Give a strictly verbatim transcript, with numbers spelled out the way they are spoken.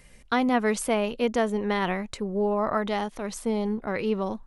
I never say it doesn't matter to war or death or sin or evil.